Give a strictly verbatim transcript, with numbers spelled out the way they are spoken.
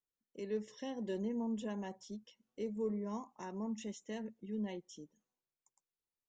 est le frère de Nemanja Matic, évoluant à Manchester United.